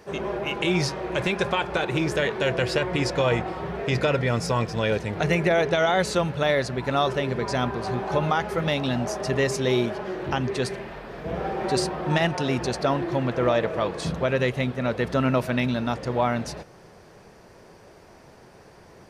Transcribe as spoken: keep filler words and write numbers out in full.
He's. I think the fact that he's their, their, their set piece guy, he's got to be on song tonight. I think. I think there there are some players, and we can all think of examples, who come back from England to this league and just. just mentally just don't come with the right approach, whether they think, you know, they've done enough in England not to warrant